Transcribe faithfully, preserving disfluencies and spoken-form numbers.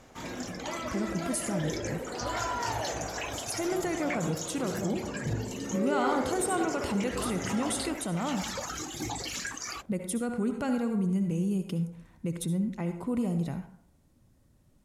내가 그렇게 안 했대. 삶은 달걀과 맥주라고? 뭐야, 탄수화물과 단백질에 균형시켰잖아. 맥주가 보리빵이라고 믿는 메이에겐 맥주는 알코올이 아니라